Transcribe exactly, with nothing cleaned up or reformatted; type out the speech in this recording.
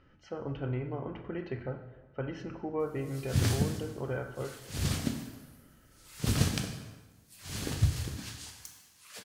Unternehmer und Politiker verließen Kuba wegen der drohenden oder erfolgten